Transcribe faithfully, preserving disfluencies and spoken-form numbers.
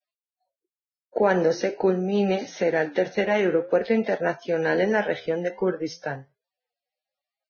Cuando se culmine, será el tercer aeropuerto internacional en la región de Kurdistán.